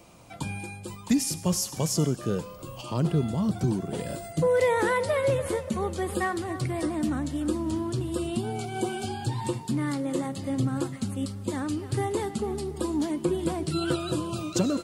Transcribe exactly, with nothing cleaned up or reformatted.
තිස්පස් වසරක හඬ මාධුර්ය පුරාණ ලෙස ඔබ සමකල මගේ මූණේ නාලලතමා සිතම් කල කුංකුම තිලකේ